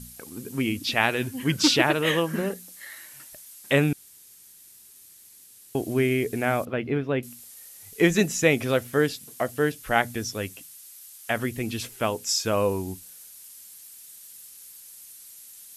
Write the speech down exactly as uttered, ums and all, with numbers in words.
We chatted. We chatted a little bit, and we now like it was like it was insane because our first our first practice, like everything just felt so